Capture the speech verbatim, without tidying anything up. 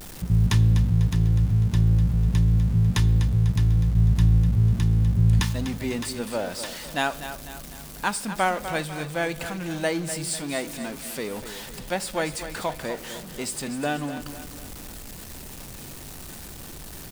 Then you'd be into the verse. Now, Aston Barrett plays with a very kind of lazy swing eighth note feel. The best way to cop it is to learn all the